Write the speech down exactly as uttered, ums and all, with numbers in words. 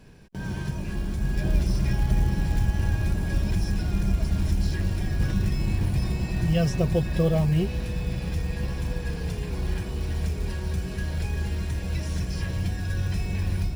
Jazda pod torami.